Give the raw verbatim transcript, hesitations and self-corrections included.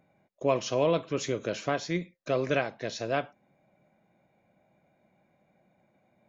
Qualsevol actuació que es faci caldrà que s'adapti